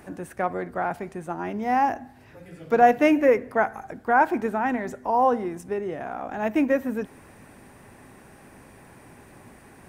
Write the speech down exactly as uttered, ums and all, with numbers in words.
discovered graphic design yet. But I think that gra graphic designers all use video. And I think this is a